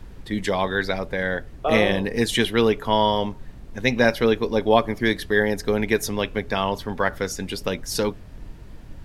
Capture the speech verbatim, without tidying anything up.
two joggers out there, oh. and it's just really calm. I think that's really cool. Like walking through the experience, going to get some like McDonald's from breakfast and just like soak